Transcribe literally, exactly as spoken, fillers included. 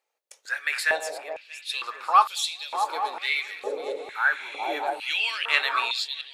Does that make sense? So the prophecy that was given David, I will give your enemies